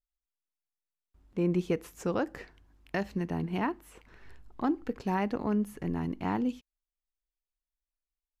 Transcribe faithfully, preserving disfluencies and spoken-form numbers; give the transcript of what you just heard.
Lehn dich jetzt zurück, öffne dein Herz und begleite uns in ein ehrliches